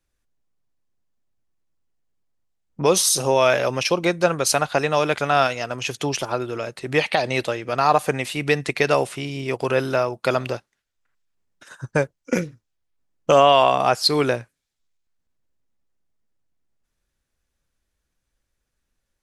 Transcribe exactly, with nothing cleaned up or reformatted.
بص، هو هو مشهور جدا، بس انا خليني اقول لك انا يعني ما شفتوش لحد دلوقتي. بيحكي عن ايه؟ طيب انا اعرف ان في بنت كده وفي غوريلا والكلام ده. اه، عسولة.